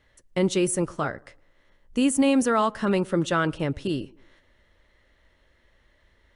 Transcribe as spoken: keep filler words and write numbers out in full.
and Jason Clark. These names are all coming from John Campea.